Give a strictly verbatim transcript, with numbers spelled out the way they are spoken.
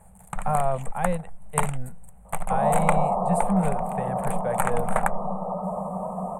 Um, I in I just from the fan perspective,